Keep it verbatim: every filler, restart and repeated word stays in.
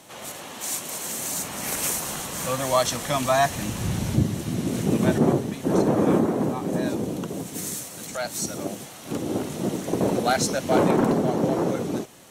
Otherwise, you'll come back and no matter what the beavers come out, you will not have the trap set on. The last step I did was walk all the way from the